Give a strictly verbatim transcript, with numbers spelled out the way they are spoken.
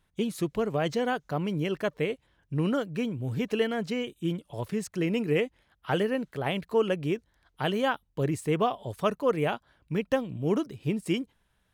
ᱤᱧ ᱥᱩᱯᱟᱨᱵᱷᱟᱭᱡᱟᱨ ᱟᱜ ᱠᱟᱹᱢᱤ ᱧᱮᱞ ᱠᱟᱛᱮ ᱱᱩᱱᱟᱹᱜ ᱜᱮᱧ ᱢᱩᱦᱤᱛ ᱞᱮᱱᱟ ᱡᱮ ᱤᱧ ᱚᱯᱷᱤᱥ ᱠᱞᱤᱱᱤᱝ ᱨᱮ ᱟᱞᱮᱨᱮᱱ ᱠᱞᱟᱭᱮᱱᱴ ᱠᱚ ᱞᱟᱹᱜᱤᱫ ᱟᱞᱮᱭᱟᱜ ᱯᱚᱨᱤᱥᱮᱵᱟ ᱚᱯᱷᱟᱨ ᱠᱚ ᱨᱮᱭᱟᱜ ᱢᱤᱫᱴᱟᱝ ᱢᱩᱲᱩᱫ ᱦᱤᱸᱥᱤᱧ